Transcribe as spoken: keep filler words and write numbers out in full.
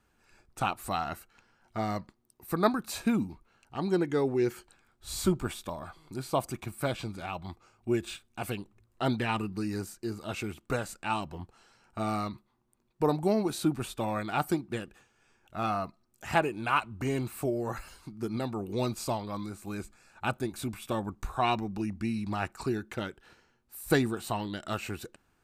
top five. Uh, for number two, I'm going to go with Superstar. This is off the Confessions album, which I think undoubtedly is, is Usher's best album. Um, but I'm going with Superstar, and I think that uh, had it not been for the number one song on this list, I think Superstar would probably be my clear-cut favorite song that Usher's